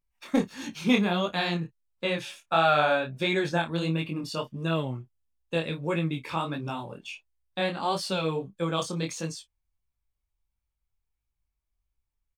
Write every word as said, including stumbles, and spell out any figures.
you know, and if uh, Vader's not really making himself known, that it wouldn't be common knowledge. And also, it would also make sense